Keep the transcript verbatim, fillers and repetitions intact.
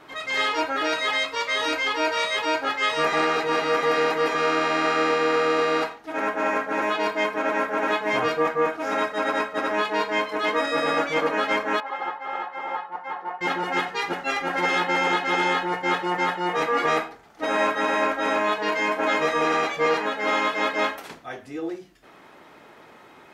Ideally,